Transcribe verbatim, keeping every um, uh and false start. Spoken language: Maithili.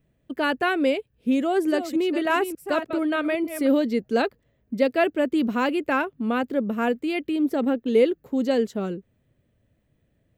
कोलकातामे हीरोज लक्ष्मीबिलास कप टूर्नामेंट सेहो जीतलक, जकर प्रतिभागिता मात्र भारतीय टीम सभक लेल खुजल छल।